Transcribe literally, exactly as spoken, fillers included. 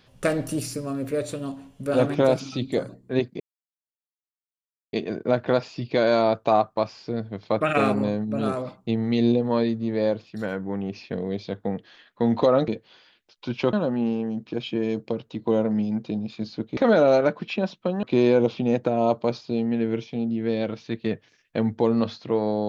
tantissimo, mi piacciono La veramente classica, tanto. le- la classica tapas fatta in, Bravo, mi- bravo. in mille modi diversi. Beh, è buonissimo questa. Con, concordo anche. Tutto ciò che mi, mi piace particolarmente, nel senso che come la, la cucina spagnola, che alla fine è tapas in mille versioni diverse, che è un po' il nostro